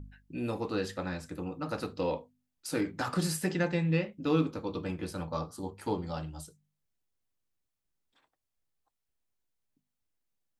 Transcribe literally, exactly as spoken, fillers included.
のことでしかないですけども、なんかちょっと、そういう学術的な点でどういったことを勉強したのか、すごく興味があります。